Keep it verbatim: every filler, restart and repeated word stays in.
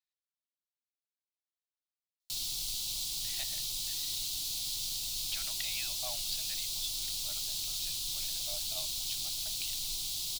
Yo nunca he ido a un senderismo súper fuerte, entonces por ese lado he estado mucho más tranquilo.